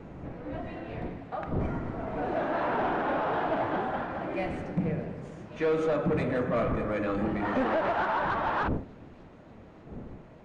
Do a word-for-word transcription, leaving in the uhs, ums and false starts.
A guest appearance. Joe's uh, putting hair product in right now.